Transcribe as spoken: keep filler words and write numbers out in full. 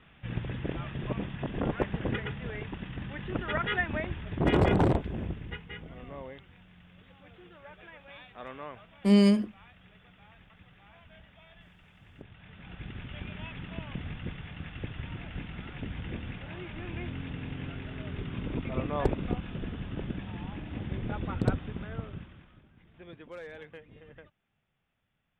Which is the rock line, Wayne? I don't know, Wayne. Which is the rock line, Wayne? I don't know. Mm. I don't know. Se metió por allá.